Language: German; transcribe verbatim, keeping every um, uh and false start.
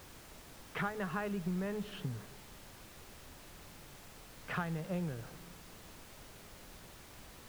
keine heiligen Menschen, keine Engel.